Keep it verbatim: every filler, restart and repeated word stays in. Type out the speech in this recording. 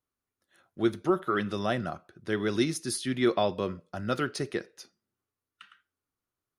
With Brooker in the line-up, they released the studio album "Another Ticket".